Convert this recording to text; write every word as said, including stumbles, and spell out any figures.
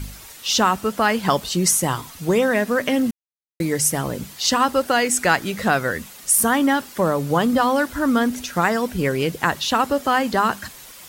Shopify helps you sell wherever and wherever you're selling. Shopify's got you covered. Sign up for a one dollar per month trial period at shopify dot com.